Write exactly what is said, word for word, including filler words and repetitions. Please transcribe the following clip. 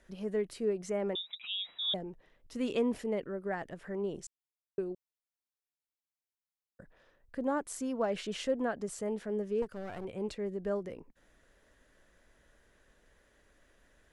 hitherto examined him, to the infinite regret of her niece, who could not see why she should not descend from the vehicle and enter the building.